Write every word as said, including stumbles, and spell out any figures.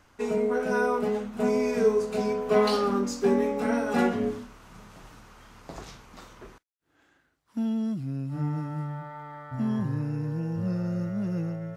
Round, wheels keep on spinning round. Mm-hmm. Mm-hmm.